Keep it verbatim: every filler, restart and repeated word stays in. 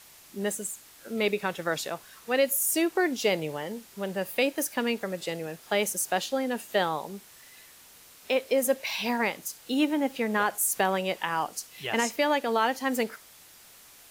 and this is maybe controversial, when it's super genuine, when the faith is coming from a genuine place, especially in a film, it is apparent, even if you're not spelling it out. Yes. And I feel like a lot of times in